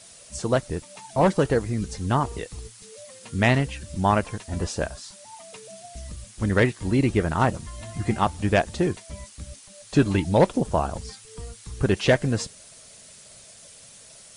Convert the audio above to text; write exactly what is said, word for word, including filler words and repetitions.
Select it, or select everything that's not it. Manage, monitor, and assess. When you're ready to delete a given item, you can opt to do that too. To delete multiple files, put a check in the